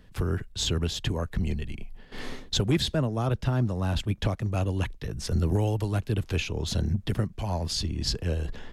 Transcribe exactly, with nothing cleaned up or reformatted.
for service to our community. So we've spent a lot of time the last week talking about electeds and the role of elected officials and different policies uh,